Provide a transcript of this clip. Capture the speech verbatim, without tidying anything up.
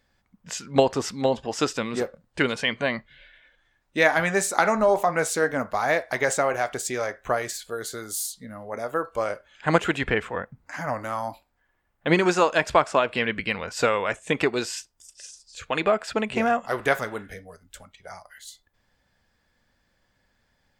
multiple multiple systems yep. doing the same thing. Yeah, I mean, this. I don't know if I'm necessarily going to buy it. I guess I would have to see like price versus you know whatever. But how much would you pay for it? I don't know. I mean, it was an Xbox Live game to begin with, so I think it was twenty bucks when it came yeah, out. I definitely wouldn't pay more than twenty dollars.